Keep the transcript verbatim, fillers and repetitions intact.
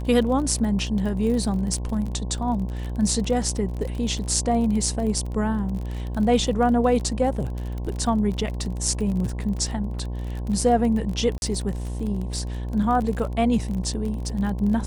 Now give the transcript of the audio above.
She had once mentioned her views on this point to Tom and suggested that he should stain his face brown and they should run away together, but Tom rejected the scheme with contempt, observing that gypsies were thieves and hardly got anything to eat and had nothing